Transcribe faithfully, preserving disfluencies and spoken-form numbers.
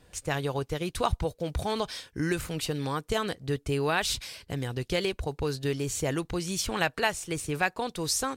extérieur au territoire pour comprendre le fonctionnement interne de T O H. La maire de Calais propose de laisser à l'opposition la place laissée vacante au sein